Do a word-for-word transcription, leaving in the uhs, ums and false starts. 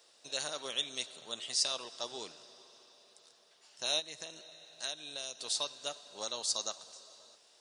ذهاب علمك وانحسار القبول. ثالثا ألا تصدق ولو صدقت.